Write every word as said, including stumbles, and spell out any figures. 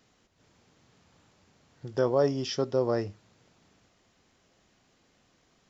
давай еще давай